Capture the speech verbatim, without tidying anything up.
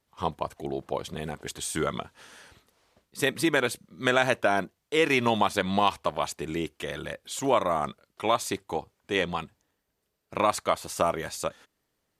hampaat kuluu pois, ne ei enää pysty syömään. Se, siinä mielessä me lähdetään erinomaisen mahtavasti liikkeelle suoraan klassikko-teeman raskaassa sarjassa.